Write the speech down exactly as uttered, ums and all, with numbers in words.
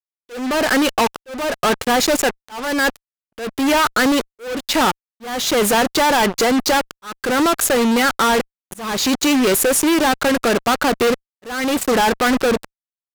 सप्टेंबर आणि ऑक्टोबर अठराशे सत्तावन्नात दतिया आणि ओरछा या शेजारच्या राज्यांच्या आक्रमक सैन्या आड झाशीची यशस्वी राखण करपा खातीर राणी फुडारपण करता.